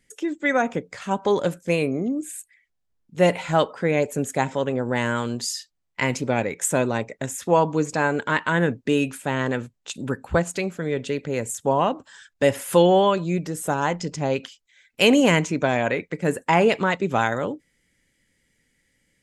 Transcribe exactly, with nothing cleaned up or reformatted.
Give me like a couple of things that help create some scaffolding around antibiotics. So like a swab was done. I, I'm a big fan of requesting from your G P a swab before you decide to take any antibiotic, because A, it might be viral.